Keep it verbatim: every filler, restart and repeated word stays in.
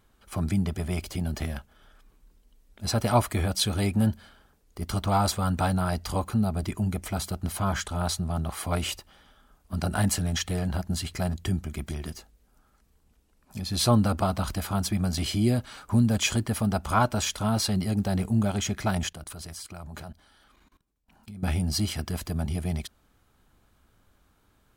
vom Winde bewegt hin und her. Es hatte aufgehört zu regnen, die Trottoirs waren beinahe trocken, aber die ungepflasterten Fahrstraßen waren noch feucht, und an einzelnen Stellen hatten sich kleine Tümpel gebildet. Es ist sonderbar, dachte Franz, wie man sich hier, hundert Schritte von der Praterstraße, in irgendeine ungarische Kleinstadt versetzt glauben kann. Immerhin sicher dürfte man hier wenigstens.